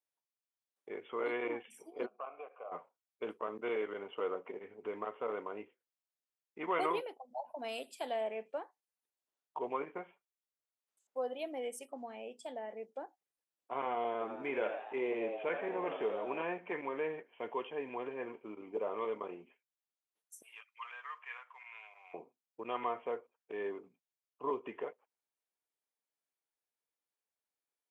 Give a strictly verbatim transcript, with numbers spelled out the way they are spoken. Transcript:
Eso es el pan de acá, el pan de Venezuela, que es de masa de maíz. Y bueno, ¿podríame contar cómo es hecha la arepa? ¿Cómo dices? ¿Podríame decir cómo es hecha la arepa? Ah, mira, eh, ¿sabes que hay dos versiones? Una vez que mueles, sancochas y mueles el, el grano de maíz. Sí. Y el molerlo queda como una masa eh, rústica.